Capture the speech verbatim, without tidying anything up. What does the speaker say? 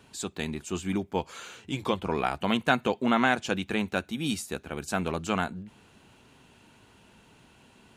sottende il suo sviluppo incontrollato. Ma intanto una marcia di trenta attivisti attraversando la zona